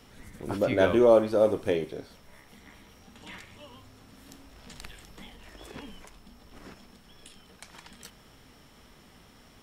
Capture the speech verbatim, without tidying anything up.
But now go. do all these other pages.